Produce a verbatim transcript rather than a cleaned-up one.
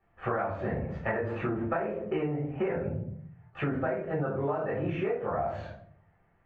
for our sins. And it's through faith in him, through faith in the blood that he shed for us,